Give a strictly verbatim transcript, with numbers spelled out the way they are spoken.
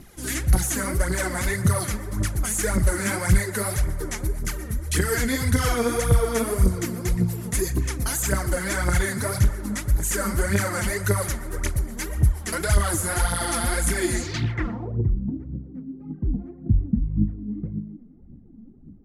Siangalia maninka, siangalia maninka, keninka. Siangalia maninka, siangalia maninka. Madama say.